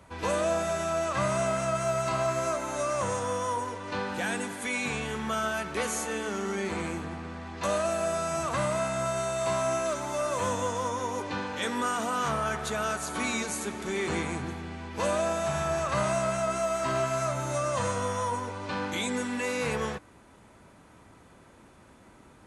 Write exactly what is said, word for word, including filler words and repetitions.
Oh, oh, oh, can you feel my disarray? Oh, oh, oh, in my heart just feels the pain. Oh, oh, oh, in the name of